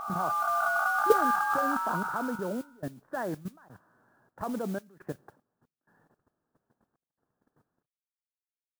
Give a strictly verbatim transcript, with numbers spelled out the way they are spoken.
好，健身房他们永远在卖他们的 membership。